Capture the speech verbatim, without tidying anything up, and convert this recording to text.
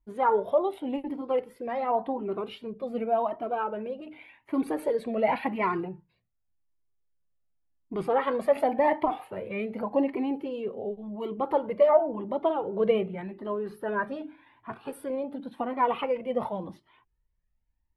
ذاع وخلص، واللي انت تقدري تسمعيه على طول، ما تقعديش تنتظري بقى وقتها بقى قبل ما يجي. في مسلسل اسمه لا احد يعلم. بصراحه المسلسل ده تحفه، يعني انت كونك ان انت والبطل بتاعه والبطله جداد، يعني انت لو استمعتيه هتحس ان انت بتتفرجي على حاجه جديده خالص.